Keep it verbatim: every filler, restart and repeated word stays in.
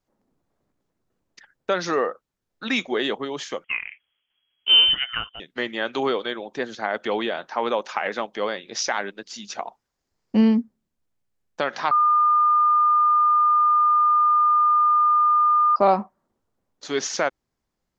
但是厉鬼也会有选民，每年都会有那种电视台表演，他会到台上表演一个吓人的技巧，嗯，但是他呵，所以赛